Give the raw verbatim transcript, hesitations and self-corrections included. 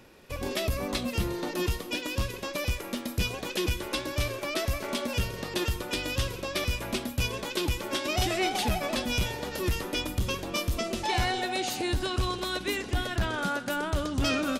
Gelmiş duruna bir kara dağlı,